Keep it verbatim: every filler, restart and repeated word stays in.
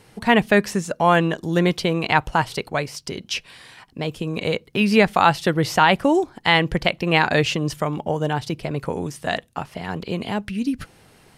kind of focuses on limiting our plastic wastage, making it easier for us to recycle and protecting our oceans from all the nasty chemicals that are found in our beauty products.